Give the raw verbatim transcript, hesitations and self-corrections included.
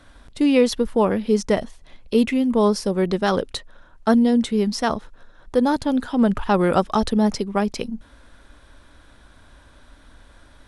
Two years before his death, Adrian Bolsover developed, unknown to himself, the not uncommon power of automatic writing.